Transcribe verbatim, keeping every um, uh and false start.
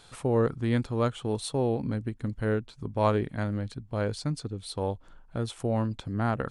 For the intellectual soul may be compared to the body animated by a sensitive soul as form to matter.